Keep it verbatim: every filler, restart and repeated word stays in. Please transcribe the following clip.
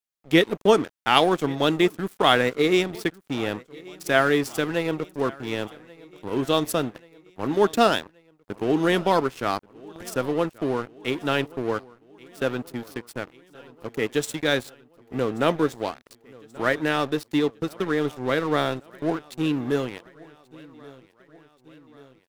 Get an appointment. Hours are Monday through Friday, eight a.m. to six p.m., Saturdays, seven a.m. to four p.m., closed on Sunday. One more time, the Golden Ram Barbershop, seven one four, eight nine four, seven two six seven. Okay, just so you guys know, numbers-wise, right now this deal puts the Rams right around fourteen million dollars.